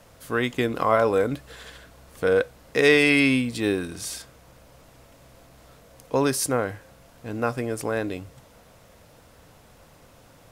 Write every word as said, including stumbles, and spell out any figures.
freaking island for ages. All this snow and nothing is landing.